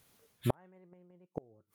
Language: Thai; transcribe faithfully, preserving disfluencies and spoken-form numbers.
ไม่ไม่ได้ไม่ไม่ได้โกรธ